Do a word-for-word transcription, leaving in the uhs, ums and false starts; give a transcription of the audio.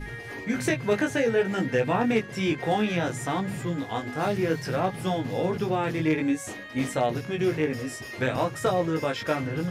Yüksek vaka sayılarının devam ettiği Konya, Samsun, Antalya, Trabzon, Ordu valilerimiz, il sağlık müdürlerimiz ve halk sağlığı başkanlarının